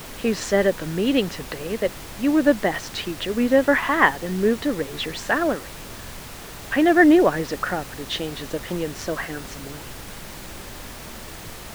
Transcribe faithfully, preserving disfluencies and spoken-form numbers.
He said at the meeting today that you were the best teacher we've ever had and moved to raise your salary. I never knew Isaac Crawford had changed his opinion so handsomely.